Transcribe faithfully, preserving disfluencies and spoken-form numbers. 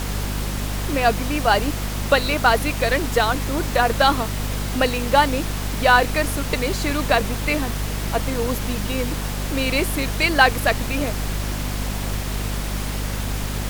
ਮੈਂ ਅਗਲੀ ਵਾਰੀ ਬੱਲੇਬਾਜ਼ੀ ਕਰਨ ਜਾਣ ਤੋਂ ਡਰਦਾ ਹਾਂ। ਮਲਿੰਗਾ ਨੇ ਯਾਰਕਰ ਸੁੱਟਣੇ ਸ਼ੁਰੂ ਕਰ ਦਿੱਤੇ ਹਨ ਅਤੇ ਉਸ ਦੀ ਗੇਂਦ ਮੇਰੇ ਸਿਰ 'ਤੇ ਲੱਗ ਸਕਦੀ ਹੈ।